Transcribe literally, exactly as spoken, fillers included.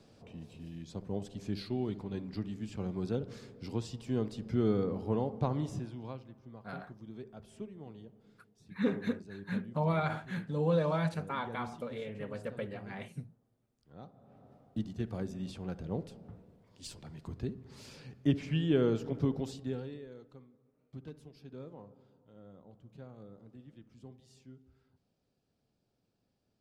qui, qui, simplement parce qu'il fait chaud et qu'on a une jolie vue sur la Moselle. Je resitue un petit peu euh, Roland. Parmi ses ouvrages les plus marquants ah. que vous devez absolument lire, si vous ne les avez pas lus, เพราะว่ารู้เลยว่าชะตากรรมตัวเองเนี่ยมันจะเป็นยังไง Voilà. Édité par les éditions La Talente, qui sont à mes côtés. Et puis, euh, ce qu'on peut considérer euh, comme peut-être son chef-d'œuvre, euh, en tout cas, euh, un des livres les plus ambitieux